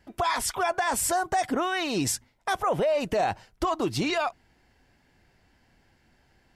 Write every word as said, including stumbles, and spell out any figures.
Páscoa da Santa Cruz! Aproveita! Todo dia...